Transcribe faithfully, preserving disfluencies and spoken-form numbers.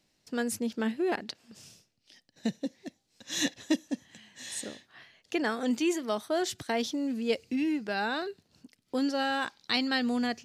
dass man es nicht mal hört. So, genau. Und diese Woche sprechen wir über unser einmal Monat,